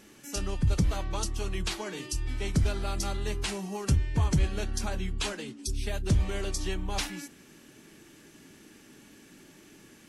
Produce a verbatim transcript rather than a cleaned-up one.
ਸਾਨੂੰ ਕਿਤਾਬਾਂ ਚੋਂ ਨਹੀਂ ਪੜੇ ਕਈ ਗੱਲਾਂ ਨਾ ਲਿਖ ਹੁਣ ਭਾਵੇਂ ਲੱਖਾਰੀ ਪੜੇ ਸ਼ਾਇਦ ਮਿਲ ਜੇ ਮਾਫੀ